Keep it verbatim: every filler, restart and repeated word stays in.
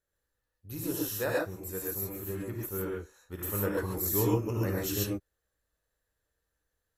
Diese Schwerpunktsetzung für den Gipfel wird von der Kommission uneingeschränkt